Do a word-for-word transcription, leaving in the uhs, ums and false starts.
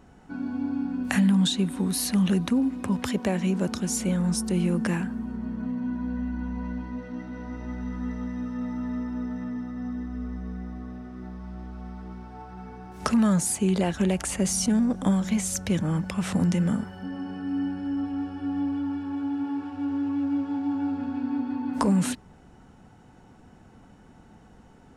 Allongez-vous sur le dos pour préparer votre séance de yoga. Commencez la relaxation en respirant profondément. Gonflez